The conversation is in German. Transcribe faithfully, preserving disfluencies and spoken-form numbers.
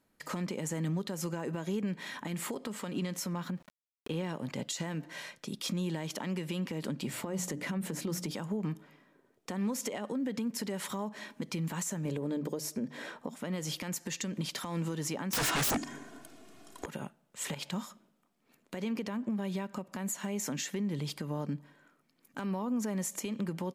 konnte er seine Mutter sogar überreden, ein Foto von ihnen zu machen. Er und der Champ, die Knie leicht angewinkelt und die Fäuste kampfeslustig erhoben. Dann musste er unbedingt zu der Frau mit den Wassermelonenbrüsten, auch wenn er sich ganz bestimmt nicht trauen würde, sie anzufassen. Oder vielleicht doch? Bei dem Gedanken war Jakob ganz heiß und schwindelig geworden. Am Morgen seines zehnten Geburtstags